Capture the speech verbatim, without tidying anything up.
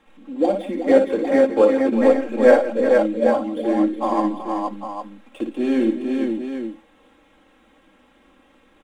once you get the template and what, what that you want to, um, um, to do, do, do,